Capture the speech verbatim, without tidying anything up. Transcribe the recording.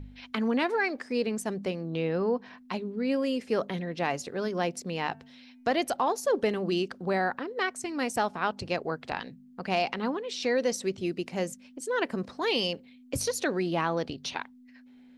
And whenever I'm creating something new, I really feel energized. It really lights me up. But it's also been a week where I'm maxing myself out to get work done. Okay. And I want to share this with you because it's not a complaint. It's just a reality check.